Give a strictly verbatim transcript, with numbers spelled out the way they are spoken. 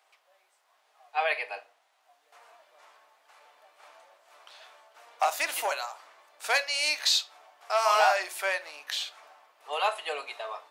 A ver qué tal. Azir fuera. Fénix. Ay, Fénix. Olaf yo lo quitaba.